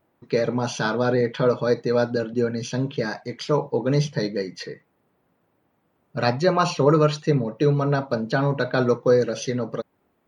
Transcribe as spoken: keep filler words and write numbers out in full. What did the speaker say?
કેરમાં સારવાર હેઠળ હોય તેવા દર્દીઓની સંખ્યા એકસો ઓગણીસ થઈ ગઈ છે. રાજ્યમાં સોળ વર્ષથી મોટી ઉંમરના પંચાણું ટકા લોકોએ રસીનો